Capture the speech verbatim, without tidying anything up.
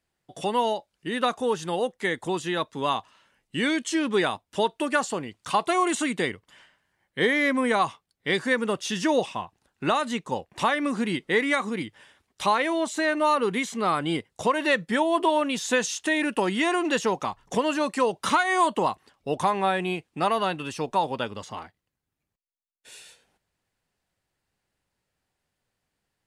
この飯田浩司の OK 工事アップは YouTube やポッドキャストに偏りすぎている。 エーエム や エフエム の地上波、ラジコ、タイムフリー、エリアフリー、多様性のあるリスナーにこれで平等に接していると言えるんでしょうか。この状況を変えようとはお考えにならないのでしょうか。お答えください。